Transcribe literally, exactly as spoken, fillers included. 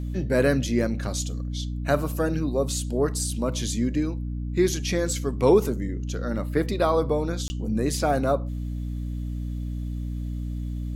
BetMGM customers. Have a friend who loves sports as much as you do? Here's a chance for both of you to earn a fifty dollars bonus when they sign up